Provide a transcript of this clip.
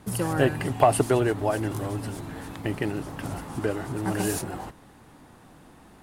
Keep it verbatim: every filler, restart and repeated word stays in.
Or the possibility of widening roads and making it uh, better than okay. what it is now.